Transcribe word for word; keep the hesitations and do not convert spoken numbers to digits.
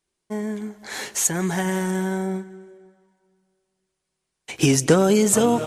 Somehow his door is open.